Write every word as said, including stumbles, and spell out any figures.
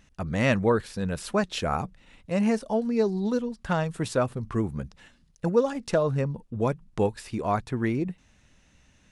A man works in a sweatshop and has only a little time for self-improvement. Will I tell him what books he ought to read?